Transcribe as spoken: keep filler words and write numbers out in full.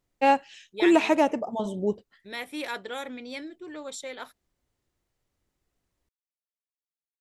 كل يعني حاجة هتبقى مظبوطة. ما في اضرار من يمته اللي هو الشاي الاخضر.